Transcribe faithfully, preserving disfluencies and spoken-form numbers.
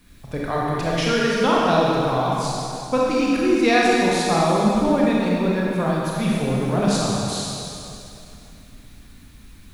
Gothic architecture is not held to Goths, but the ecclesiastical style employed in England and France before the Renaissance.